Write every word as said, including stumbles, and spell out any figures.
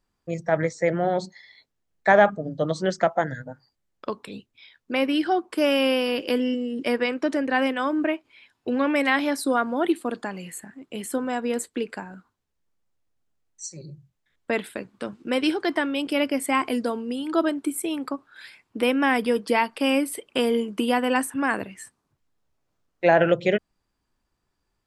y establecemos cada punto, no se nos escapa nada. Ok. Me dijo que el evento tendrá de nombre un homenaje a su amor y fortaleza. Eso me había explicado. Sí. Perfecto. Me dijo que también quiere que sea el domingo veinticinco de mayo, ya que es el Día de las Madres. Claro, lo quiero